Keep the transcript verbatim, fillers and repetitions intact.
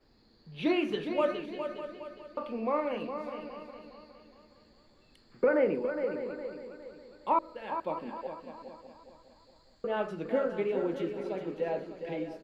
Jesus, Jesus what is what, what, what, what fucking mind? But anyway, off that fucking. Now to the current video, which is Psycho Dad pays.